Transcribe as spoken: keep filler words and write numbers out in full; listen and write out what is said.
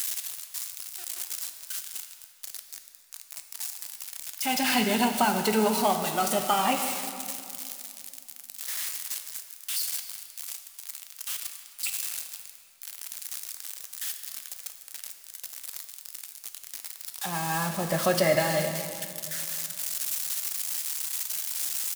ใช่ถ้าหายใจทางปากมันจะดูหอมเหมือนเราจะตายอ่าพอจะเข้าใจได้